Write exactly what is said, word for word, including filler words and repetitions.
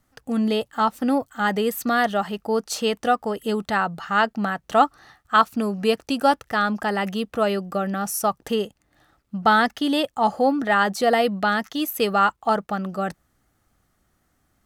उनले आफ्नो आदेशमा रहेको क्षेत्रको एउटा भाग मात्र आफ्नो व्यक्तिगत कामका लागि प्रयोग गर्न सक्थे, बाँकीले अहोम राज्यलाई बाँकी सेवा अर्पण गर्थे।